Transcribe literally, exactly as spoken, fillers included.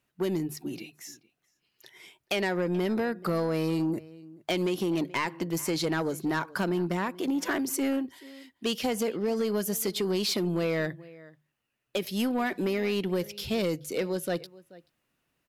women's meetings. And I remember going and making an active decision. I was not coming back anytime soon because it really was a situation where if you weren't married with kids, it was like